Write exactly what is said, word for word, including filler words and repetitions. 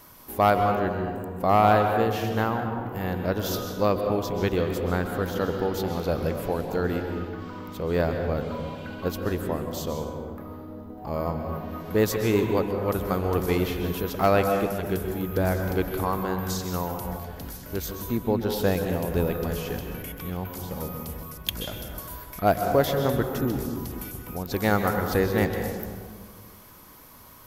five hundred five-ish now, and I just love posting videos. When I first started posting, I was at like four thirty, so yeah, but that's pretty fun. So um, basically, what what is my motivation? It's just I like getting the good feedback, the good comments, you know, just people just saying, you know, they like my shit, you know, so yeah. Alright, question number two. Once again, I'm not going to say his name.